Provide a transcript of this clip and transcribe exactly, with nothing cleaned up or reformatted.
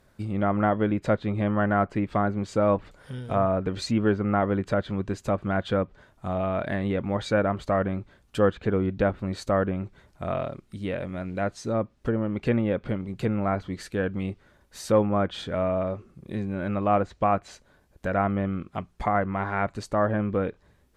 You know, I'm not really touching him right now till he finds himself. Mm-hmm. Uh, the receivers, I'm not really touching with this tough matchup. Uh, and, yeah, Morset, I'm starting. George Kittle, you're definitely starting. Uh, yeah, man, that's uh, pretty much McKinnon. Yeah, McKinnon last week scared me so much uh, in, in a lot of spots that I'm in. I probably might have to start him, but